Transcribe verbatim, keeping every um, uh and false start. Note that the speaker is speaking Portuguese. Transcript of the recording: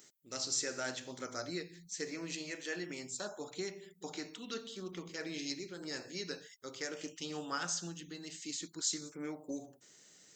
da sociedade contrataria seria um engenheiro de alimentos. Sabe por quê? Porque tudo aquilo que eu quero ingerir para a minha vida, eu quero que tenha o máximo de benefício possível para o meu corpo.